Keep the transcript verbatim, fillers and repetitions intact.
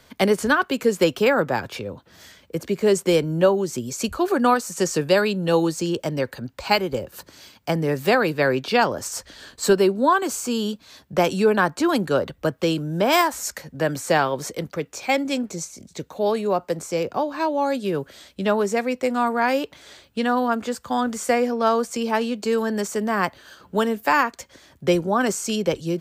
And it's not because they care about you. It's because they're nosy. See, covert narcissists are very nosy and they're competitive and they're very, very jealous. So they want to see that you're not doing good, but they mask themselves in pretending to to call you up and say, oh, how are you? You know, is everything all right? You know, I'm just calling to say hello, see how you're doing, this and that. When in fact, they want to see that you're